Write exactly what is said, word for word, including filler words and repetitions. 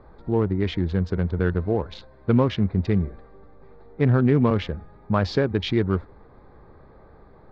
explore the issues incident to their divorce. The motion continued. In her new motion, Mai said that she had referred